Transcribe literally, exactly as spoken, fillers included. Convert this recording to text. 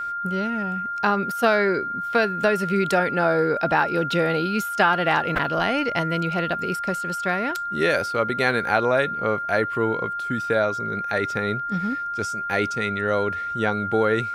Yeah. Um, so for those of you who don't know about your journey, you started out in Adelaide and then you headed up the east coast of Australia? Yeah. So I began in Adelaide of April of two thousand eighteen, mm-hmm. just an eighteen-year-old young boy